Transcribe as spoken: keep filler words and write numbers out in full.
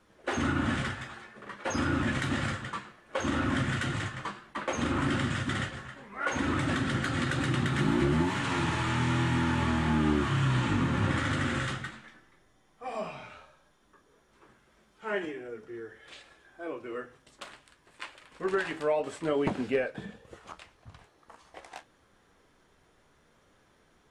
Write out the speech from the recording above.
I need another beer. That'll do her. We're ready for all the snow we can get.